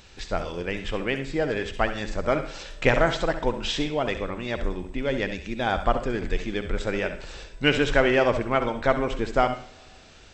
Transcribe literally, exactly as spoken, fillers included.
estado, de la insolvencia de la España estatal que arrastra consigo a la economía productiva y aniquila a parte del tejido empresarial. No es descabellado afirmar, don Carlos, que está